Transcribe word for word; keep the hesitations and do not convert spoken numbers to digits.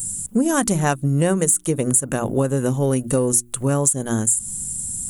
We ought to have no misgivings about whether the Holy Ghost dwells in us.